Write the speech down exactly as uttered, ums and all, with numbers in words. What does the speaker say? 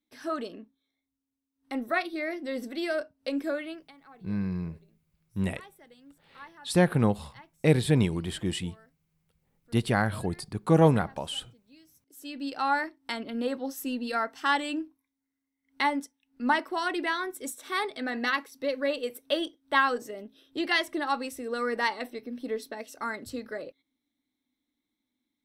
coding. And right here, there's video encoding en audio mm, encoding. Nee. Sterker nog, er is een nieuwe discussie. Dit jaar gooit de coronapas. C B R and enable C B R padding. And my quality balance is ten and my max bitrate is eight thousand. You guys can obviously lower that if your computer specs aren't too great.